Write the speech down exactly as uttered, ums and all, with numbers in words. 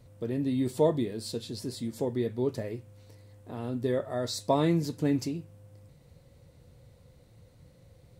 But in the euphorbias, such as this Euphorbia botae, uh, there are spines aplenty,